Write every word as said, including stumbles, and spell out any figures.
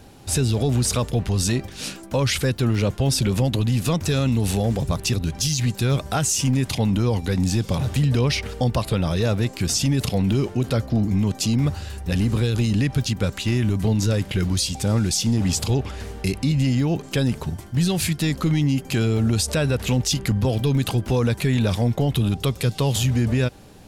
seize euros vous sera proposé. Hoche fête le Japon, c'est le vendredi vingt et un novembre à partir de dix-huit heures à Ciné trente-deux, organisé par la ville d'Hoche en partenariat avec Ciné trente-deux, Otaku No Team, la librairie Les Petits Papiers, le Bonsaï Club Occitan, le Ciné Bistrot et Hideo Kaneko. Bison Futé communique, le Stade Atlantique Bordeaux Métropole accueille la rencontre de Top quatorze U B B